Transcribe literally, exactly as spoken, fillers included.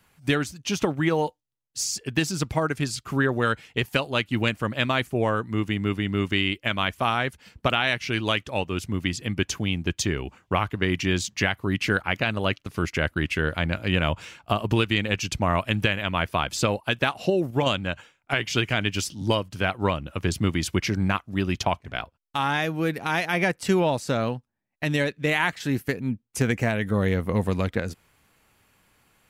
there's just a real, this is a part of his career where it felt like you went from M I four, movie, movie, movie, M I five, but I actually liked all those movies in between the two. Rock of Ages, Jack Reacher. I kind of liked the first Jack Reacher. I know, you know, uh, Oblivion, Edge of Tomorrow, and then M I five. So uh, that whole run, I actually kind of just loved that run of his movies, which are not really talked about. I would, I, I got two also, and they they actually fit into the category of overlooked as